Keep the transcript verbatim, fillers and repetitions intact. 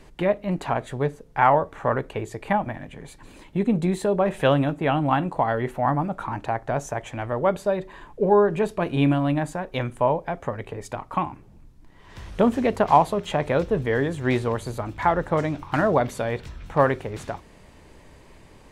get in touch with our ProtoCase account managers. You can do so by filling out the online inquiry form on the Contact Us section of our website, or just by emailing us at info at protocase dot com. Don't forget to also check out the various resources on powder coating on our website, protocase dot com.